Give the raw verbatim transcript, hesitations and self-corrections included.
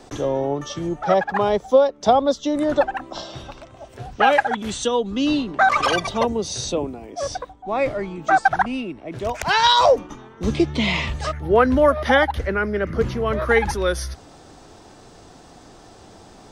Don't you peck my foot, Thomas Junior Why are you so mean? Old Tom was so nice. Why are you just mean? I don't. Ow! Look at that. One more peck and I'm gonna put you on Craigslist.